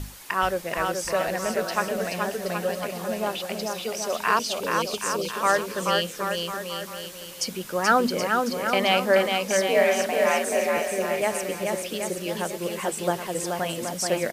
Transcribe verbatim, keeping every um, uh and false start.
out of it. I was so, and I remember talking to my husband and going like, oh my gosh, I just feel so astral. It's so hard for me, for me, to be grounded. And I heard, and I heard, spirit, spirit, spirit, yes, because a piece of you has has left this plane, so you're